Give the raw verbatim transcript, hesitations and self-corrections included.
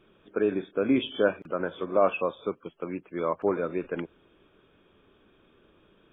sprejeli stališče, da ne soglaša s postavitvijo polja vetrnic.